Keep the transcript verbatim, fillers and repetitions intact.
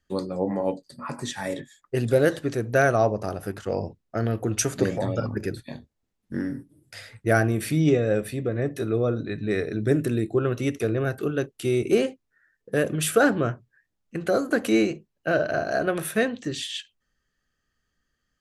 ولا هم عبط؟ محدش عارف. البنات بتدعي العبط على فكرة، اه انا كنت شفت الحوار بيدعوا ده قبل العبط كده. فعلا. مم. يعني في في بنات اللي هو ال- ال- البنت اللي كل ما تيجي تكلمها تقول لك ايه، آه، مش فاهمة، انت قصدك ايه، آه، آه، انا ما فهمتش.